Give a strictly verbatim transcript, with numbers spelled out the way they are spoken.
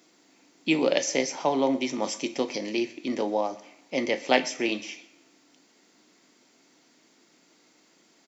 It will assess how long these mosquitoes can live in the wild and their flight range.